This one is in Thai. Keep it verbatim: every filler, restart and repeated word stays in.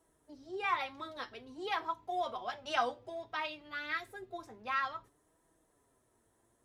เฮียอะไรมึงอ่ะเป็นเฮียเพราะกูบอกว่าเดี๋ยวกูไปล้างซึ่งกูสัญญาว่า